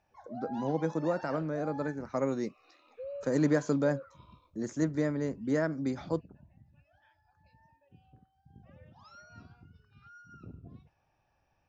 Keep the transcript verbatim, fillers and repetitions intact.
ما هو بياخد وقت عبال ما يقرا درجه الحراره دي. فايه اللي بيحصل بقى؟ السليف بيعمل ايه؟ بيعمل بيحط